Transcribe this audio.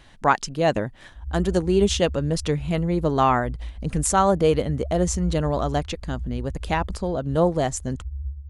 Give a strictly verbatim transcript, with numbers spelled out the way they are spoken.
brought together under the leadership of Mister Henry Villard and consolidated in the Edison General Electric Company with a capital of no less than